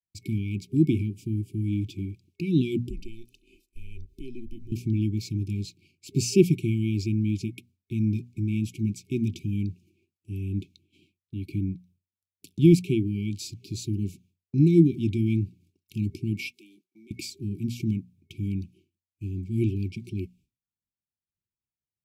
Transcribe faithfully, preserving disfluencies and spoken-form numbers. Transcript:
guides will be helpful for you to download, protect, and be a little bit more familiar with some of those specific areas in music, in the, in the instruments, in the tone, and you can use keywords to sort of know what you're doing and approach the mix or instrument tone um, very logically.